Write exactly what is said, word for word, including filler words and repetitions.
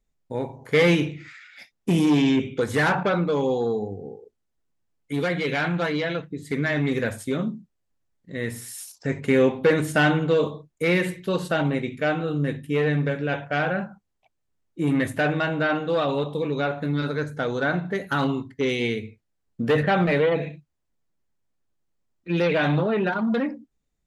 Ok. Y pues ya cuando iba llegando ahí a la oficina de migración, eh, se quedó pensando, estos americanos me quieren ver la cara y me están mandando a otro lugar que no es restaurante, aunque déjame ver, ¿le ganó el hambre?